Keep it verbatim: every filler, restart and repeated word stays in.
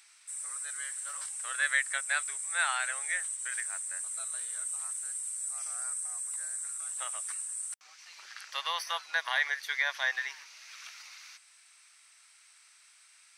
थोड़ी देर वेट करो, थोड़ी देर वेट करते हैं। आप धूप में आ रहे होंगे फिर दिखाते हैं, पता लगेगा कहाँ से आ रहा है और कहाँ को जाएगा। तो दोस्तों अपने भाई मिल चुके हैं फाइनली।